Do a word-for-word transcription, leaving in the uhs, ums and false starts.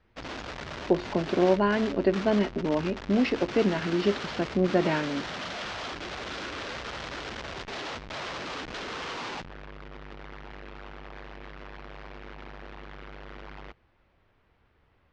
Po zkontrolování odevzdané úlohy může opět nahlížet ostatní zadání.